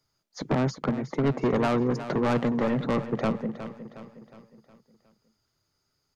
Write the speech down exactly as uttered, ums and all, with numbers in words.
Sparse connectivity allows us to widen the network without it.